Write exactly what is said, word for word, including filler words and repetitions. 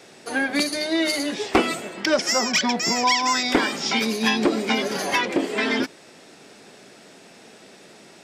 Ne vidiš da sam duplo jači.